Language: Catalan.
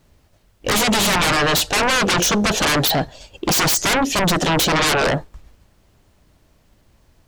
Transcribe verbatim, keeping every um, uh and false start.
És originària d'Espanya i del sud de França i s'estén fins a Transsilvània.